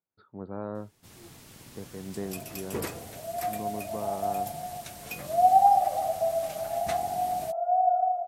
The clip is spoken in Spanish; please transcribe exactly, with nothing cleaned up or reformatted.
como esa dependencia no nos va